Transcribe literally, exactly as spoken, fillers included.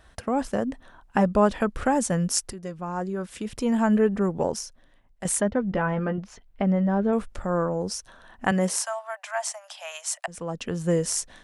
betrothed, I bought her presents to the value of fifteen hundred rubles, a set of diamonds and another of pearls, and a silver dressing case as large as this,